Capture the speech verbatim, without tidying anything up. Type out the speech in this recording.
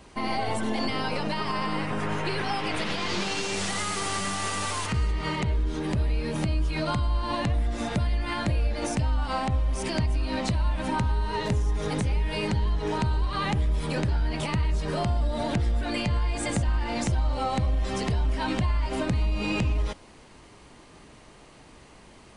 And now you're back. You don't get to get me back. Who do you think you are? Running around leaving scars, collecting your jar of hearts and tearing love apart. You're gonna catch a cold from the ice inside your soul, so don't come back for me.